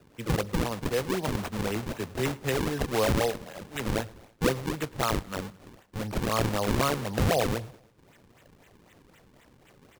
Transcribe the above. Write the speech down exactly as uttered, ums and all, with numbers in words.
People have gone to everyone's needs, the G P as well, you know, every department, and trying to align them all